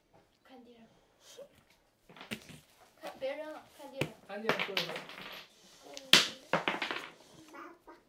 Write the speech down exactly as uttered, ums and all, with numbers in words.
看敌人，看别人了，看敌人。看敌人说什么？爸爸。